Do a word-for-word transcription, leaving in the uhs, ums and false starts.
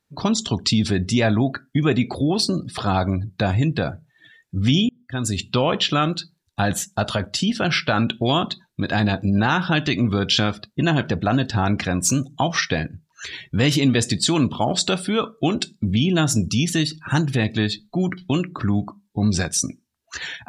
konstruktive Dialog über die großen Fragen dahinter. Wie kann sich Deutschland als attraktiver Standort mit einer nachhaltigen Wirtschaft innerhalb der planetaren Grenzen aufstellen? Welche Investitionen brauchst du dafür und wie lassen die sich handwerklich gut und klug umsetzen?